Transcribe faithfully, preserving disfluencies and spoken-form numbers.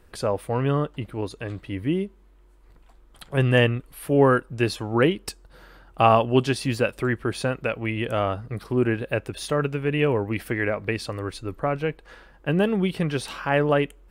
Excel formula equals N P V. And then for this rate, uh, we'll just use that three percent that we uh, included at the start of the video, or we figured out based on the rest of the project. And then we can just highlight